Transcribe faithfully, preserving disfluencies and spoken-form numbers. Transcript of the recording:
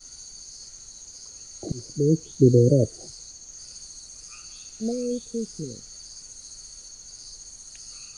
Considerate. Merry Christmas.